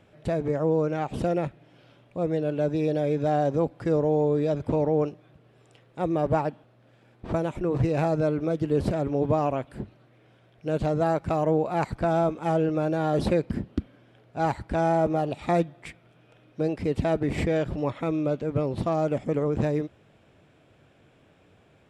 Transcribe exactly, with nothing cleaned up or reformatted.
يتبعون أحسنه ومن الذين إذا ذكروا يذكرون. أما بعد، فنحن في هذا المجلس المبارك نتذاكر أحكام المناسك، أحكام الحج من كتاب الشيخ محمد بن صالح العثيمين.